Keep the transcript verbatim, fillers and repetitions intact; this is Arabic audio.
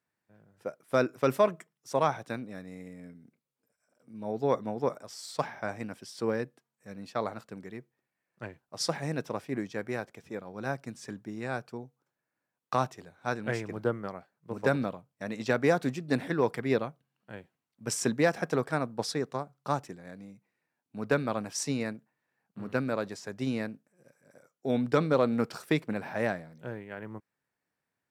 فالفرق صراحة يعني موضوع موضوع الصحة هنا في السويد، يعني إن شاء الله هنختم قريب. أي. الصحة هنا ترى فيه له إيجابيات كثيرة، ولكن سلبياته قاتلة. هذه المشكلة. أي مدمرة. بالضبط. مدمرة. يعني إيجابياته جدا حلوة وكبيرة. أي. بس سلبيات حتى لو كانت بسيطة قاتلة، يعني مدمرة نفسيا، مدمرة جسديا، ومدمرة إنه تخفيك من الحياة يعني. أي يعني